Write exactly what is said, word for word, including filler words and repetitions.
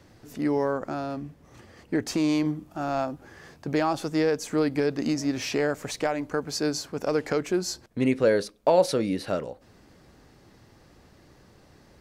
Your, um, your team, uh, to be honest with you, it's really good, easy to share for scouting purposes with other coaches. Many players also use Hudl.